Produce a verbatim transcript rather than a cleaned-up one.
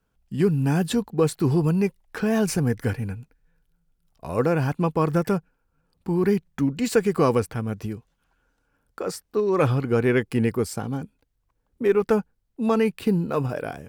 यो नाजुक वस्तु हो भन्ने ख्याल समेत गरेनन्। अर्डर हातमा पर्दा त पुरै टुटिसकेको अवस्थामा थियो। कस्तो रहर गरेर किनेको सामान, मेरो त मनै खिन्न भएर आयो।